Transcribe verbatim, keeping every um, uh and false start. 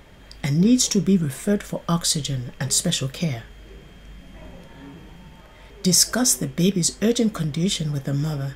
and needs to be referred for oxygen and special care. Discuss the baby's urgent condition with the mother